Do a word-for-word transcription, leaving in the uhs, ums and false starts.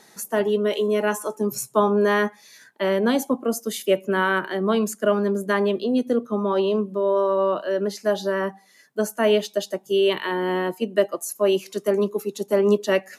ustalimy i nieraz o tym wspomnę, no jest po prostu świetna, moim skromnym zdaniem i nie tylko moim, bo myślę, że dostajesz też taki feedback od swoich czytelników i czytelniczek,